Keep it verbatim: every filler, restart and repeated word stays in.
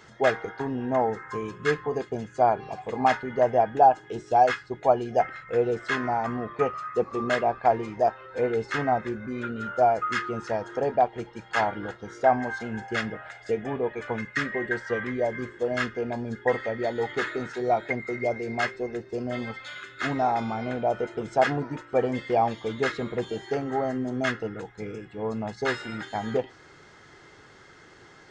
Porque tú no te dejo de pensar, la forma tuya de hablar, esa es tu cualidad. Eres una mujer de primera calidad, eres una divinidad, y quien se atreve a criticar lo que estamos sintiendo, seguro que contigo yo sería diferente. No me importaría lo que piense la gente, y además todos tenemos una manera de pensar muy diferente, aunque yo siempre te tengo en mi mente. Lo que yo no sé si también